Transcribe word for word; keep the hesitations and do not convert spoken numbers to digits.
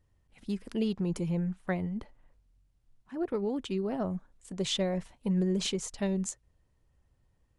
If you could lead me to him, friend, I would reward you well, said the sheriff in malicious tones.